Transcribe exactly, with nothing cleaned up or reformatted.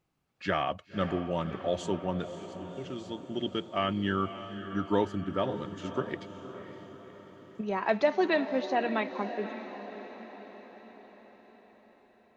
job, number one, but also one that pushes a little bit on your your growth and development, which is great. Yeah, I've definitely been pushed out of my comfort